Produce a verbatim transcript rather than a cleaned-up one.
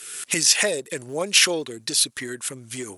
His head and one shoulder disappeared from view.